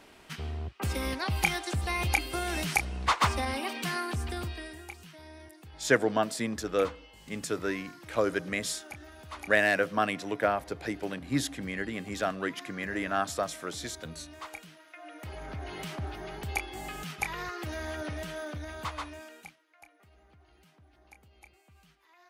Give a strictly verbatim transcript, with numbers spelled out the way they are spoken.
Several months into the into the COVID mess, ran out of money to look after people in his community, in his unreached community, and asked us for assistance.